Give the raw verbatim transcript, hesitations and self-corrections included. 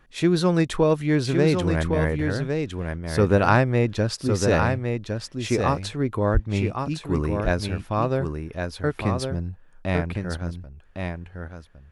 She was only twelve years of age when I married her, so that I may justly say she ought to regard me equally as her father, her kinsman, and her husband.